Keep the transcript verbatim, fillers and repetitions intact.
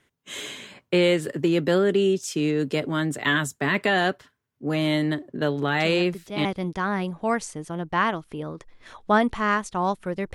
is the ability to get one's ass back up when the life the dead and dying horses on a battlefield, one past all further